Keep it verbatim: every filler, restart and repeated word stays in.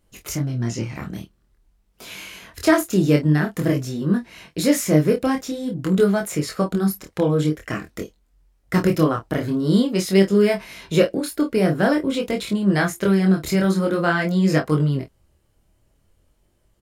třemi mezihrami. V části jedna tvrdím, že se vyplatí budovat si schopnost položit karty. Kapitola první vysvětluje, že ústup je veleužitečným nástrojem při rozhodování za podmínek